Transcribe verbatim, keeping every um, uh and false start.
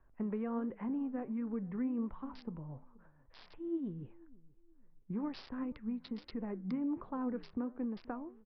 and beyond any that you would dream possible. See! Your sight reaches to that dim cloud of smoke in the south,